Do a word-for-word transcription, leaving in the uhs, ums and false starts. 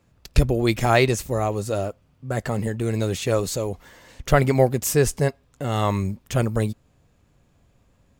couple week hiatus where I was uh, back on here doing another show. So trying to get more consistent, um, trying to bring